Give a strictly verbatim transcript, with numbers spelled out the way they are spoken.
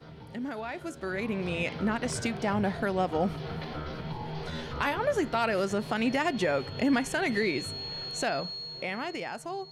And my wife was berating me not to stoop down to her level. I honestly thought it was a funny dad joke, and my son agrees. So, am I the asshole?